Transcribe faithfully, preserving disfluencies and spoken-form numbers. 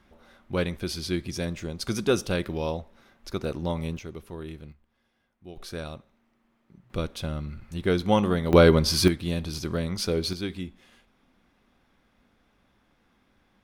waiting for Suzuki's entrance, because it does take a while. It's got that long intro before he even walks out. But um, he goes wandering away when Suzuki enters the ring, so Suzuki